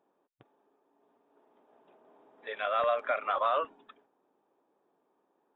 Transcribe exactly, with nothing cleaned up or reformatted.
De Nadal al Carnaval.